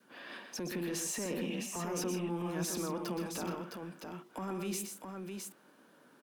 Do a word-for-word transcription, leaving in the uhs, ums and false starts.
som kunde se, och han såg många små tomtar. Och han visste, och han visste